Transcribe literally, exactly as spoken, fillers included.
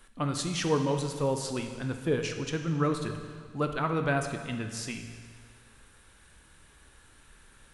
On the seashore, Moses fell asleep, and the fish, which had been roasted, leapt out of the basket into the sea.